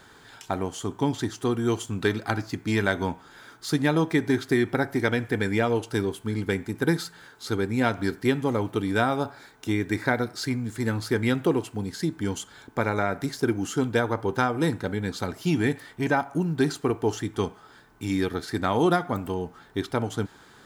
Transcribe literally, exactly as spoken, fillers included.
a los consistorios del archipiélago. Señaló que desde prácticamente mediados de dos mil veintitrés se venía advirtiendo a la autoridad que dejar sin financiamiento los municipios para la distribución de agua potable en camiones aljibe era un despropósito. Y recién ahora, cuando estamos en